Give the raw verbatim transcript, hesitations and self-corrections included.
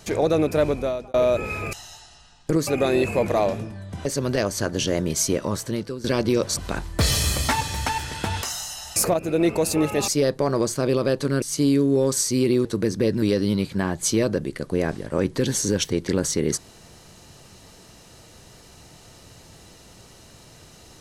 Odavno treba da, da Rusija brani njihova prava. Samo deo sadržaja emisije. Ostanite uz radio Spa. Shvate da niko osim njih neće. Rusija je ponovo stavila veto na Rusiju o Siriju u bezbednu Ujedinjenih nacija da bi, kako javlja Reuters, zaštitila sirijsku